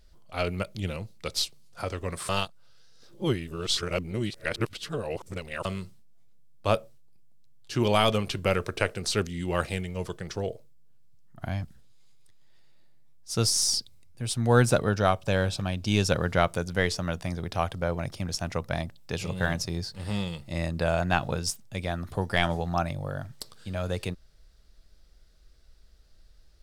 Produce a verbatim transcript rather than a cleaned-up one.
I would, you know, that's how they're going to fight. Um, but to allow them to better protect and serve you, you are handing over control. Right. So there's some words that were dropped there, some ideas that were dropped that's very similar to things that we talked about when it came to central bank digital mm-hmm. currencies. Mm-hmm. And uh, and that was, again, programmable money where, you know, they can